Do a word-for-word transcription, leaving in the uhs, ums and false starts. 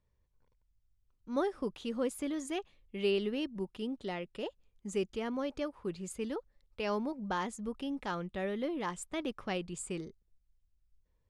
মই সুখী হৈছিলো যে ৰে'লৱে' বুকিং ক্লাৰ্কে যেতিয়া মই তেওঁক সুধিছিলো তেওঁ মোক বাছ বুকিং কাউণ্টাৰলৈ ৰাস্তা দেখুৱাই দিছিল।